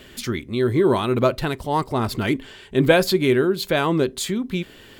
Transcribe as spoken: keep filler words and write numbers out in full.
Street near Huron at about ten o'clock last night. Investigators found that two people